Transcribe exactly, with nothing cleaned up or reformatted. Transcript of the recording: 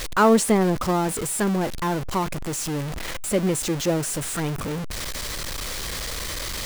"Our Santa Claus is somewhat out of pocket this year," said Mister Joseph frankly.